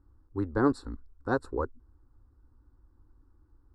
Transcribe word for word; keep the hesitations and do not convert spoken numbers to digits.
We'd bounce him, that's what.